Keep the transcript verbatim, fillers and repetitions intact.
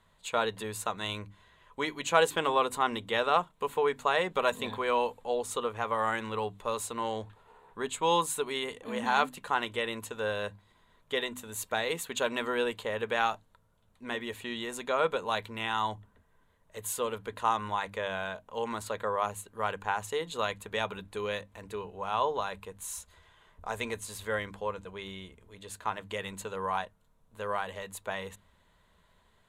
try to do something. We we try to spend a lot of time together before we play, but I think yeah. we all, all sort of have our own little personal rituals that we, we mm-hmm. have to kind of get into the get into the space, which I've never really cared about maybe a few years ago, but like now it's sort of become like a almost like a rite of passage, like to be able to do it and do it well. Like it's, I think it's just very important that we, we just kind of get into the right the right headspace.